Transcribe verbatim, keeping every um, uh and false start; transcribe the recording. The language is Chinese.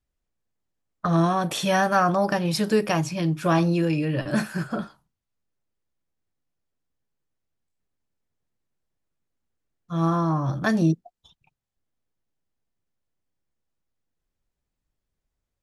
啊，天呐，那我感觉你是对感情很专一的一个人。啊，那你